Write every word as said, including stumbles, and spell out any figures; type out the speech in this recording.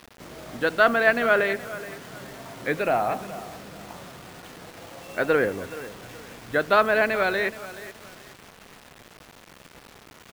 जद्दा में रहने वाले इधर आ, इधर वे लो, जद्दा में रहने वाले